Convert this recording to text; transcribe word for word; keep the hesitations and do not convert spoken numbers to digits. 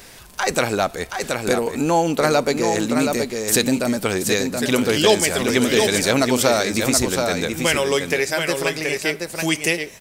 Hay traslape, hay traslape, pero no un traslape que no es el límite setenta metros de, de, de kilómetros de diferencia. Es una cosa difícil de entender. Bueno, lo interesante, Franklin, es que fuiste